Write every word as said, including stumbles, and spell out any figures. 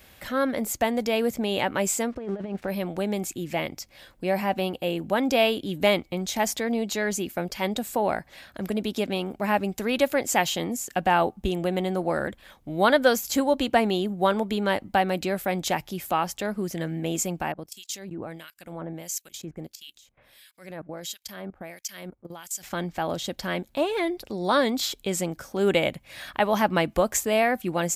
Come and spend the day with me at my Simply Living for Him women's event. We are having a one-day event in Chester, New Jersey from ten to four. I'm going to be giving, we're having three different sessions about being women in the Word. One of those two will be by me. One will be my, by my dear friend Jackie Foster, who's an amazing Bible teacher. You are not going to want to miss what she's going to teach. We're going to have worship time, prayer time, lots of fun fellowship time, and lunch is included. I will have my books there if you want to